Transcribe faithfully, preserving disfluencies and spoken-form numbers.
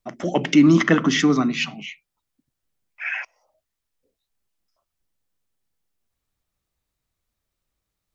pour obtenir quelque chose en échange.